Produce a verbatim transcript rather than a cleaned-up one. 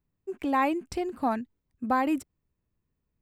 ᱤᱧ ᱠᱞᱟᱭᱮᱱᱴ ᱴᱷᱮᱱ ᱠᱷᱚᱱ ᱵᱟᱹᱲᱤᱡ